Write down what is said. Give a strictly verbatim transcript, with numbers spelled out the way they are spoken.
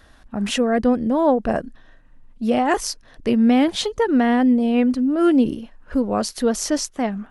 I'm sure I don't know, but yes, they mentioned a man named Mooney who was to assist them.